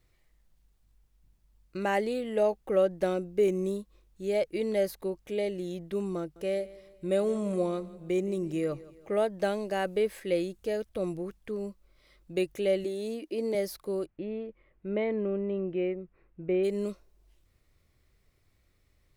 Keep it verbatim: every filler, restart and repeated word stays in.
Mali leur cloth d'un béni yé UNESCO cleli idumake méumouan béninguéo. Cloth d'un ga béflé ike tombutu bécleli UNESCO i ménuningé bénou.